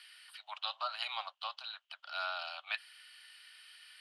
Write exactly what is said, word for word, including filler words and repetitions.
في بوردات بقى اللي هي المنضات اللي بتبقى مت